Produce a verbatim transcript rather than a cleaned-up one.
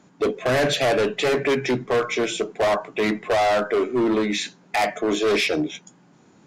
The prince had attempted to purchase the property prior to Hooley's acquisition.